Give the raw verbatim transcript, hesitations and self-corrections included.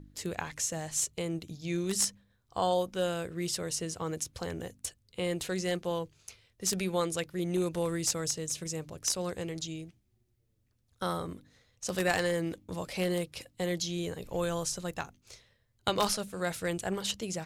to access and use all the resources on its planet. And for example, this would be ones like renewable resources, for example, like solar energy, um, stuff like that, and then volcanic energy, like oil, stuff like that. Um, also for reference, I'm not sure the exact